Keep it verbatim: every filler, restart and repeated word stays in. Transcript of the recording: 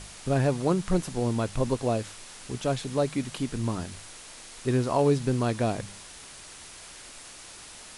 But I have one principle in my public life which I should like you to keep in mind. It has always been my guide.